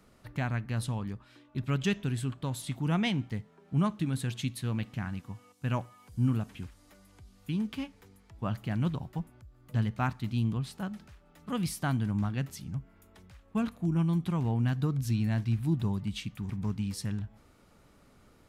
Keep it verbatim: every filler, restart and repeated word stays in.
car a gasolio. Il progetto risultò sicuramente un ottimo esercizio meccanico, però nulla più. Finché, qualche anno dopo, dalle parti di Ingolstadt, rovistando in un magazzino, qualcuno non trovò una dozzina di V dodici turbodiesel.